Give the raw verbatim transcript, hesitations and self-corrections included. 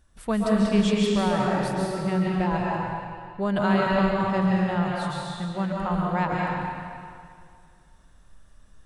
Fuententious briars looked hand back, one eye upon the heavy mouse, and one upon the rack.